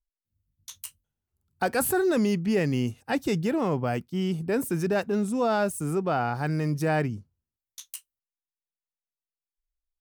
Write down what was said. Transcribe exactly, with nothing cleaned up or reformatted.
A ƙasar Namibia ne ake girmama baƙi don su ji daɗin zuwa su zuba hannun jari.